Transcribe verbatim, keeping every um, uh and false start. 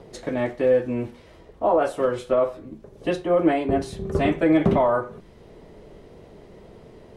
it's connected and all that sort of stuff. Just doing maintenance. Same thing in a car.